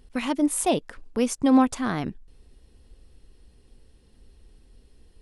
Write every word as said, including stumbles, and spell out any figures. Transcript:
For heaven's sake, waste no more time.